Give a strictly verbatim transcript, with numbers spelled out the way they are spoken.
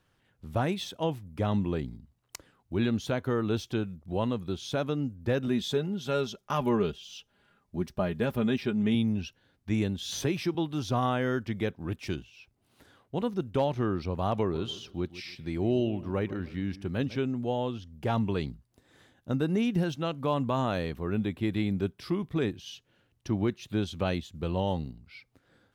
Vice of gambling. William Secker listed one of the seven deadly sins as avarice, which by definition means the insatiable desire to get riches. One of the daughters of avarice, which the old writers used to mention, was gambling, and the need has not gone by for indicating the true place to which this vice belongs.